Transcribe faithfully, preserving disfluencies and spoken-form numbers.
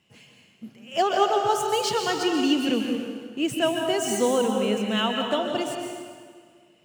Eu, eu não posso nem chamar de livro. Isso é um tesouro mesmo, é algo tão precioso.